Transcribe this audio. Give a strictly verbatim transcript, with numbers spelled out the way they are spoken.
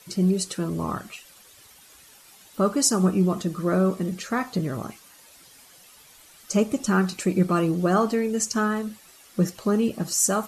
continues to enlarge. Focus on what you want to grow and attract in your life. Take the time to treat your body well during this time with plenty of self